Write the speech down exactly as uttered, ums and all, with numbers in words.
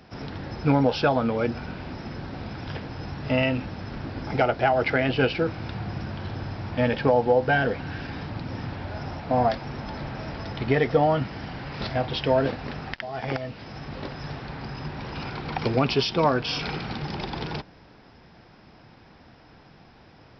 normal solenoid, and I got a power transistor and a twelve volt battery. Alright, to get it going, I have to start it by hand. But once it starts,